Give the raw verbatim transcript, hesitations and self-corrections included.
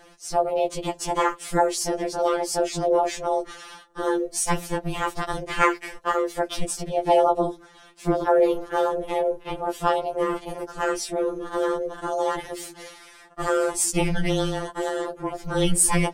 So we need to get to that first. So there's a lot of social emotional um, stuff that we have to unpack um, for kids to be available for learning, um, and, and we're finding that in the classroom. Um, a lot of uh, stamina, uh, growth mindset,